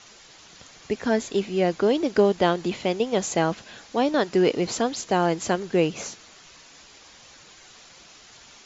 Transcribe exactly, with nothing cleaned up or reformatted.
Because if you are going to go down defending yourself, why not do it with some style and some grace?